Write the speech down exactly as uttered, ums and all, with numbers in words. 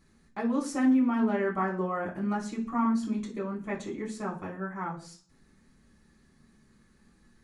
I will send you my letter by Laura unless you promise me to go and fetch it yourself at her house.